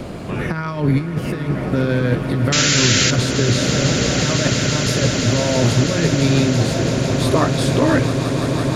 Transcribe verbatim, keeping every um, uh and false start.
how you think the environmental justice, how that concept evolves, what it means. Start, start.